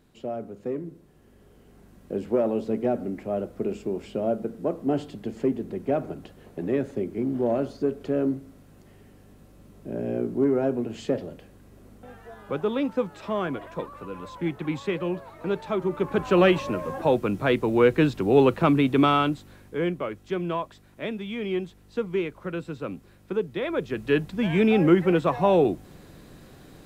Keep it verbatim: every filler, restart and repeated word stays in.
side with them, as well as the government tried to put us offside. But what must have defeated the government in their thinking was that um, uh, we were able to settle it. But the length of time it took for the dispute to be settled and the total capitulation of the pulp and paper workers to all the company demands earned both Jim Knox and the unions severe criticism for the damage it did to the union movement as a whole.